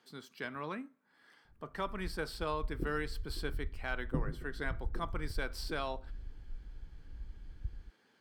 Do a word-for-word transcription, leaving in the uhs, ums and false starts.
business generally, but companies that sell to very specific categories. For example, companies that sell